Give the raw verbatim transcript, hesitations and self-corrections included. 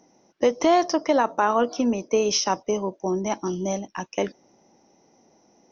Peut-être que la parole qui m'était échappée répondait en elle à quelque chose.